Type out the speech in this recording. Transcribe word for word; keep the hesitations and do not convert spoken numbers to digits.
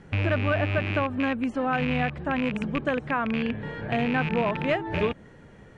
które były efektowne wizualnie jak taniec z butelkami na głowie.